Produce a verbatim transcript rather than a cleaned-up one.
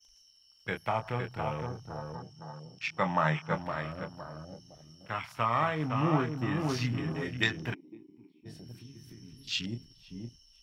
pe tatăl tău și pe maică maică, ca să ai multe zile de trăit, să fii fericit